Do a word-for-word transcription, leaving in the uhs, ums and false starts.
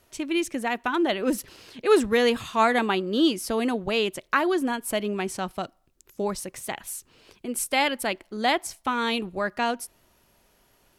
activities, because I found that it was it was really hard on my knees. So in a way, it's like I was not setting myself up for success. Instead, it's like, let's find workouts